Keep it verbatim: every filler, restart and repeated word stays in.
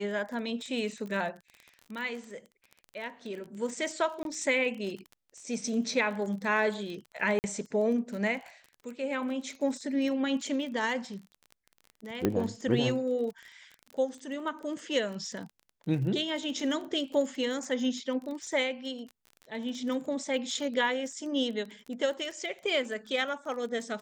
Exatamente isso, Gabi. Mas é aquilo, você só consegue se sentir à vontade a esse ponto, né? Porque realmente construiu uma intimidade, né? Verdade, verdade. Construiu, construiu uma confiança. Uhum. Quem a gente não tem confiança, a gente não consegue, a gente não consegue chegar a esse nível. Então eu tenho certeza que ela falou dessa